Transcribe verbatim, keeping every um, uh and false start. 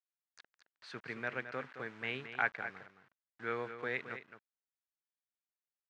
Su primer rector fue May Ackerman, luego fue